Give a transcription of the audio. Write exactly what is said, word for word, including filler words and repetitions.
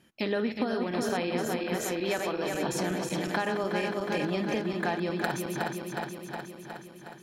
El obispo de Buenos Aires recibía por designación el cargo de teniente vicario Casti.